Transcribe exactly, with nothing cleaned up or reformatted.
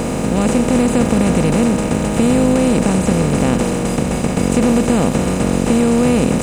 워싱턴에서 보내드리는 브이오에이 방송입니다. 지금부터 브이오에이